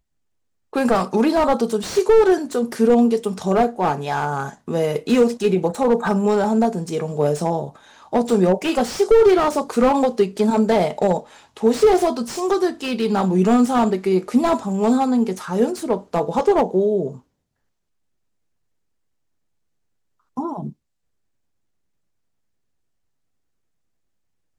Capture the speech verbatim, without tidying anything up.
그러니까 우리나라도 좀 시골은 좀 그런 게 좀 덜할 거 아니야. 왜 이웃끼리 뭐 서로 방문을 한다든지 이런 거에서 어 좀 여기가 시골이라서 그런 것도 있긴 한데 어 도시에서도 친구들끼리나 뭐 이런 사람들끼리 그냥 방문하는 게 자연스럽다고 하더라고. 어,